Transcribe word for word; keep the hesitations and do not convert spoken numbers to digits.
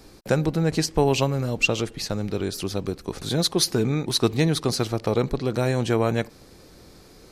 Ten budynek jest położony na obszarze wpisanym do rejestru zabytków. W związku z tym uzgodnieniu z konserwatorem podlegają działania